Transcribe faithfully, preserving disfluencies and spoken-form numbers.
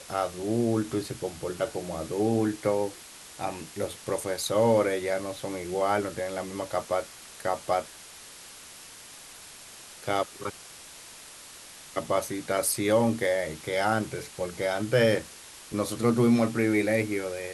adulto y se comporta como adulto. Am, los profesores ya no son igual, no tienen la misma capa, capa- capa- capacitación que, que antes, porque antes nosotros tuvimos el privilegio de,